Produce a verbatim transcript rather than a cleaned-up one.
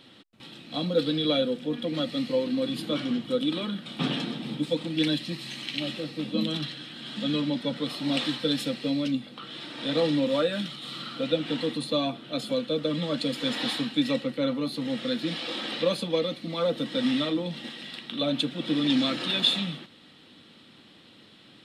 Am revenit la aeroport tocmai pentru a urmări stadiul lucrărilor. După cum bine știți, în această zonă, în urmă cu aproximativ trei săptămâni, erau noroaie. Vedem că totul s-a asfaltat, dar nu aceasta este surpriza pe care vreau să vă prezint. Vreau să vă arăt cum arată terminalul la începutul lunii martie și